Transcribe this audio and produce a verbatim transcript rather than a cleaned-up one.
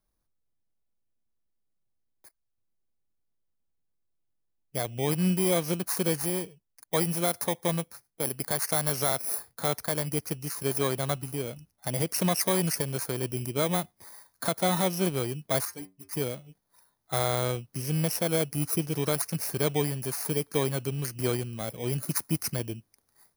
Ya bu oyunun bir hazırlık süreci, oyuncular toplanıp böyle birkaç tane zar, kağıt kalem getirdiği sürece oynanabiliyor. Hani hepsi masa oyunu senin de söylediğin gibi ama Katan hazır bir oyun. Başlayıp bitiyor. Aa, bizim mesela bir iki yıldır uğraştığım süre boyunca sürekli oynadığımız bir oyun var. Oyun hiç bitmedi.